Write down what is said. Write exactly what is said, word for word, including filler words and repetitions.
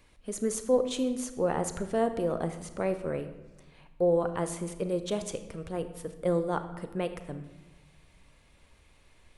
His misfortunes were as proverbial as his bravery, or as his energetic complaints of ill luck could make them.